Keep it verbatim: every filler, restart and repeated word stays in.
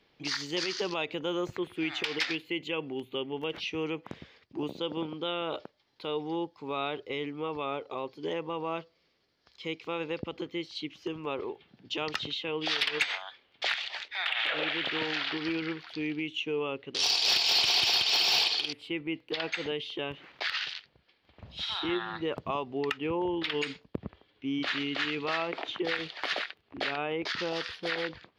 Size bekle, arkada nasıl su içiyor onu göstereceğim. Buzdolabımı açıyorum. Buzdolabımda tavuk var, elma var, altında elma var, kek var ve patates çipsim var. O cam şişe alıyorum. Böyle dolduruyorum, suyumu içiyorum arkadaşlar. İçim bitti arkadaşlar. Şimdi abone olun, bildirim açın, like atın.